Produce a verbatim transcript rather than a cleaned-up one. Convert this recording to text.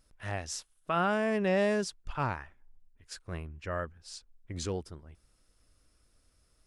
"As fine as pie!" exclaimed Jarvis exultantly.